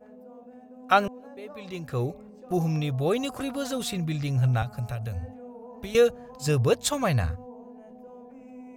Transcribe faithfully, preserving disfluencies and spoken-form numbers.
आंनो बे बिल्दिंखौ बुहुमनि बयनिख्रुइबो जौसिन बिल्दिं होन्ना खोन्थादों। बेयो जोबोद समायना!